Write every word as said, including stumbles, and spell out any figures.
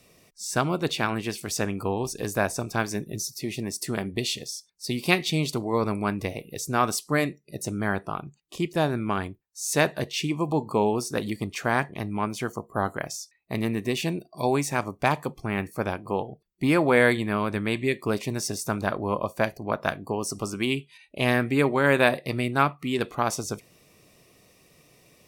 Some of the challenges for setting goals is that sometimes an institution is too ambitious. So you can't change the world in one day. It's not a sprint, it's a marathon. Keep that in mind. Set achievable goals that you can track and monitor for progress. And in addition, always have a backup plan for that goal. Be aware, you know, there may be a glitch in the system that will affect what that goal is supposed to be. And be aware that it may not be the process of